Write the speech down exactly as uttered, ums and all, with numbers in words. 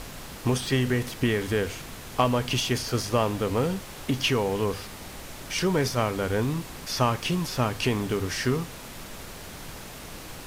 Musibet birdir ama kişi sızlandı mı iki olur. Şu mezarların sakin sakin duruşu,